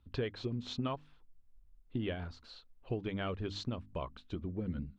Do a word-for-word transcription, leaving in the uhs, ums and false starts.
"Take some snuff?" he asks, holding out his snuff-box to the women.